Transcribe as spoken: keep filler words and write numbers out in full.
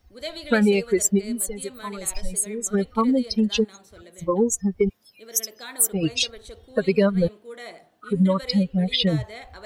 Premier Chris Minton says it follows cases where prominent teachers and principals have been accused of speech, but the government could not take action.